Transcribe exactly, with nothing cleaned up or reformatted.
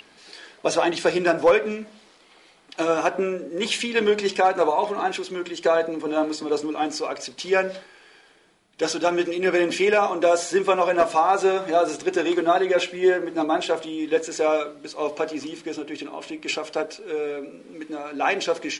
was wir eigentlich verhindern wollten. Äh, hatten nicht viele Möglichkeiten, aber auch Einschussmöglichkeiten, von daher mussten wir das null eins so akzeptieren. Das so dann mit einem individuellen Fehler, und das sind wir noch in der Phase, ja, das dritte Regionalligaspiel mit einer Mannschaft, die letztes Jahr bis auf Patti Siefkes natürlich den Aufstieg geschafft hat, äh, mit einer Leidenschaft gespielt.